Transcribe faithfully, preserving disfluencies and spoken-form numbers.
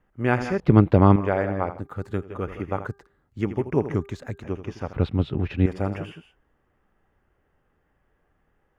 مےٚ آسہِ تِمن تمام جاین واتنہٕ خٲطرٕ کٲفی وقت یِم بہٕ ٹوکیو کِس اکہِ دۄہ کِس سفرس منٛز وٕچھنہٕ یژھان چھُس؟